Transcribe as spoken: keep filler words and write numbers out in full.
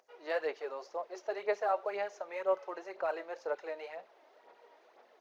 यह देखिए दोस्तों, इस तरीके से आपको यह समीर और थोड़ी सी काली मिर्च रख लेनी है।